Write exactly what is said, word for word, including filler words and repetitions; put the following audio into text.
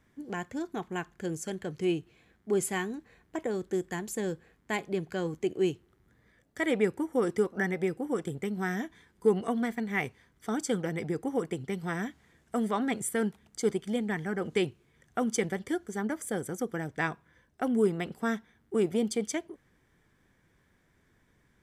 Bá Thước, Ngọc Lặc, Thường Xuân, Cẩm Thủy. Buổi sáng bắt đầu từ tám giờ tại điểm cầu Tỉnh ủy. Các đại biểu Quốc hội thuộc Đoàn đại biểu Quốc hội tỉnh Thanh Hóa gồm ông Mai Văn Hải, Phó trưởng Đoàn đại biểu Quốc hội tỉnh Thanh Hóa, ông Võ Mạnh Sơn, Chủ tịch Liên đoàn Lao động tỉnh, ông Trần Văn Thức, Giám đốc Sở Giáo dục và Đào tạo, ông Bùi Mạnh Khoa, Ủy viên chuyên trách